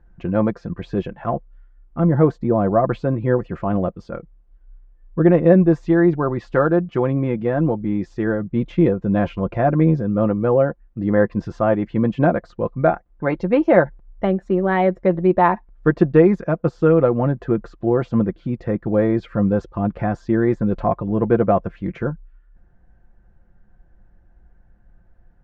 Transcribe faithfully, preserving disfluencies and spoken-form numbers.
Genomics and Precision Health. I'm your host, Eli Robertson, here with your final episode. We're going to end this series where we started. Joining me again will be Sarah Beachy of the National Academies and Mona Miller of the American Society of Human Genetics. Welcome back. Great to be here. Thanks, Eli. It's good to be back. For today's episode, I wanted to explore some of the key takeaways from this podcast series and to talk a little bit about the future.